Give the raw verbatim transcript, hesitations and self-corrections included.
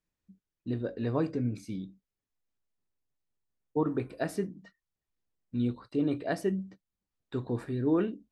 لف- لفيتامين سي، فوربيك اسيد، نيكوتينيك اسيد، توكوفيرول،